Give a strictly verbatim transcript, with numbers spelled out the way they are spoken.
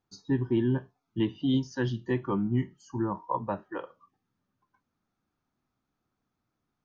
fébriles, les filles s'agitaient comme nues sous leurs robes à fleurs.